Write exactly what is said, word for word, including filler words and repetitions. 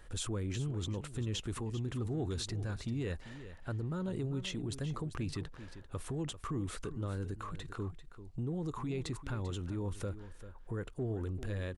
Persuasion was not finished before the middle of August in that year, and the manner in which it was then completed affords proof that neither the critical nor the creative powers of the author were at all impaired.